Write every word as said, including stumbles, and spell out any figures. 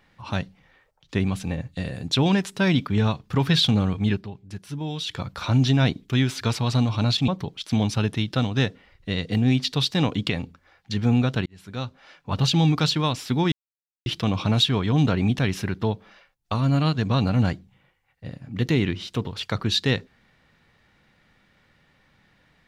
はい。来ていますね。えー情熱大陸やプロフェッショナルを見ると絶望しか感じないという菅沢さんの話にと質問されていたので、えー エヌワン としての意見、自分語りですが、私も昔はすごい人の話を読んだり見たりすると、ああならねばならない、えー出ている人と比較して、